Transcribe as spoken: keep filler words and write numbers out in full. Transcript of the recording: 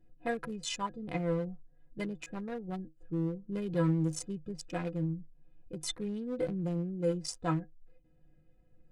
Heracles shot an arrow. Then a tremor went through Ladon, the sleepless dragon. It screamed and then lay stark.